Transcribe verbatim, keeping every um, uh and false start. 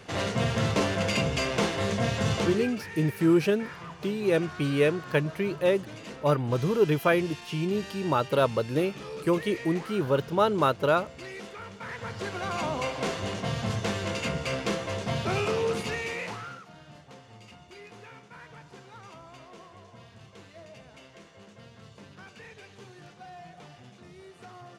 Twinings infusion T M P M country egg और मधुर refined चीनी की मात्रा बदलें क्योंकि उनकी वर्तमान मात्रा